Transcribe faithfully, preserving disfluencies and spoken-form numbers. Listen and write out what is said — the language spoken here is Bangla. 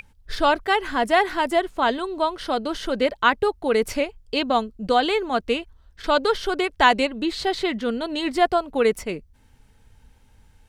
সরকার হাজার হাজার ফালুন গং সদস্যদের আটক করেছে এবং দলের মতে, সদস্যদের তাদের বিশ্বাসের জন্য নির্যাতন করেছে।